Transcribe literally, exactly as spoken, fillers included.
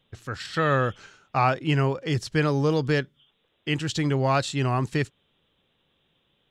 For sure. Uh, you know, it's been a little bit interesting to watch. You know, I'm fifty.